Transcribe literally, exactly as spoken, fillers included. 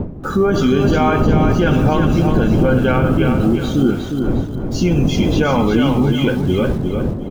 科学家加健康精神专家并不是性取向为一种选择。